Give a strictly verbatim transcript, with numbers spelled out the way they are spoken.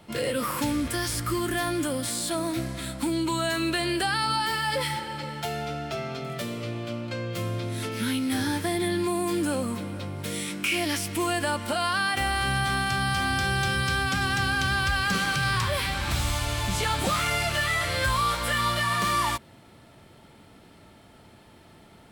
pero juntas currando son un buen vendaval. No hay nada en el mundo que las pueda parar. Ya vuelven otra vez.